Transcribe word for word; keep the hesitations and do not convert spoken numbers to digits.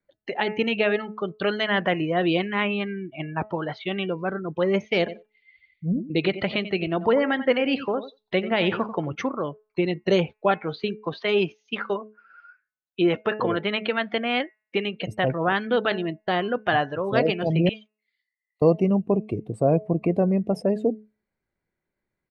tiene que haber un control de natalidad bien ahí en, en la población y los barrios. No puede ser de que esta gente que no puede mantener hijos tenga hijos como churros. Tienen tres, cuatro, cinco, seis hijos y después como no tienen que mantener, tienen que estar robando para alimentarlos, para droga, que no sé qué. Todo tiene un porqué. ¿Tú sabes por qué también pasa eso?